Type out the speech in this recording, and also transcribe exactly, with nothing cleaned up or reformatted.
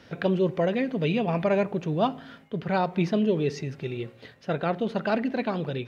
कमज़ोर पड़ गए तो भैया वहाँ पर अगर कुछ हुआ तो फिर आप भी समझोगे इस चीज़ के लिए। सरकार तो सरकार की तरह काम करेगी।